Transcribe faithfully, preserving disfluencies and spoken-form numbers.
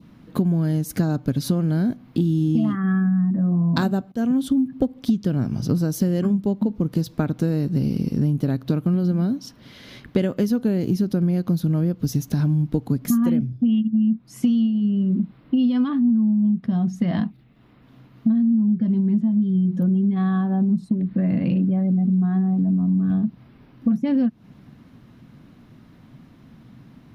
cómo es cada persona y claro. adaptarnos un poquito nada más, o sea, ceder un poco porque es parte de, de, de interactuar con los demás, pero eso que hizo tu amiga con su novia pues está un poco extremo. Ay, sí, sí, y ya más nunca, o sea, más nunca, ni un mensajito, ni nada, no supe de ella, de la hermana, de la mamá, por cierto.